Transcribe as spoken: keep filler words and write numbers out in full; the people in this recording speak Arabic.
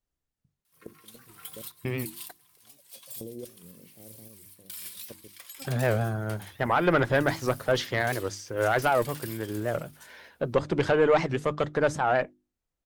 مم. عقلية يعني مش عارف أعمل إيه الصراحة. آه، يا معلم انا فاهم احساسك فشخ يعني، بس آه، عايز اعرفك ان ال- الضغط بيخلي الواحد يفكر كده ساعات.